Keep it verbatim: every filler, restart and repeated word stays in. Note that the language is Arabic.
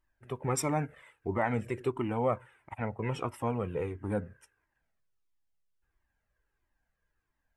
تيك توك مثلا، وبعمل تيك توك اللي هو احنا ما كناش اطفال ولا ايه بجد.